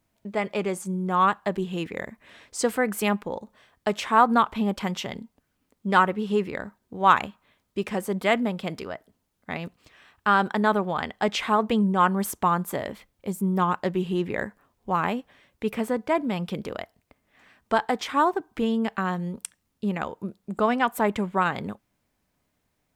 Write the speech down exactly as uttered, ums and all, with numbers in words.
then it is not a behavior. So for example, a child not paying attention, not a behavior. Why? Because a dead man can't do it, right? Um, another one, a child being non-responsive is not a behavior. Why? Because a dead man can do it. But a child being, um, you know, going outside to run